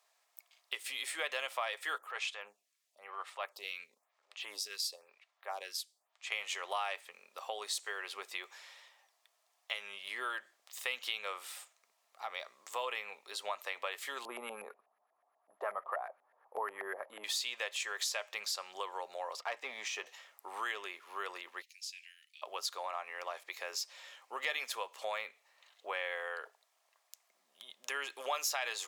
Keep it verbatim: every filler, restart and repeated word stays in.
if you if you identify, if you're a Christian and you're reflecting Jesus and God has changed your life and the Holy Spirit is with you, and you're thinking of, I mean, voting is one thing, but if you're leaning Democrat, or you you see that you're accepting some liberal morals, I think you should really, really reconsider what's going on in your life, because we're getting to a point where there's one side is